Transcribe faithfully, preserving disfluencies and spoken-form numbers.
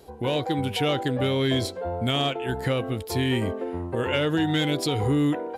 Welcome to Chuck and Billy's Not Your Cup of Tea, where every minute's a hoot